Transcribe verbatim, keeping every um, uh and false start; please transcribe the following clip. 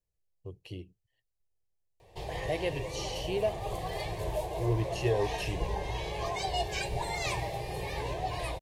اوكي. حاجة بتشيلك وبتشيلك.